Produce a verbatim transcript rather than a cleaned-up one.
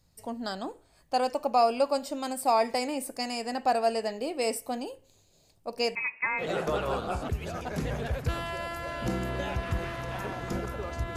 వేసుకుంటున్నాను. తర్వాత ఒక బౌల్లో కొంచెం మన సాల్ట్ అయినా ఇసుకైనా ఏదైనా పర్వాలేదండి వేసుకొని ఓకే